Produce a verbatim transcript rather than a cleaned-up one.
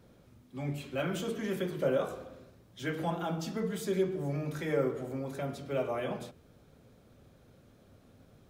Donc la même chose que j'ai fait tout à l'heure. Je vais prendre un petit peu plus serré pour vous montrer, pour vous montrer un petit peu la variante.